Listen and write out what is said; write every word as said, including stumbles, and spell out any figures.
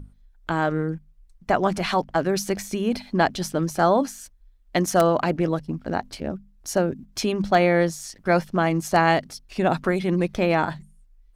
um, that want to help others succeed, not just themselves. And so I'd be looking for that too. So team players, growth mindset, you know, operate in the chaos.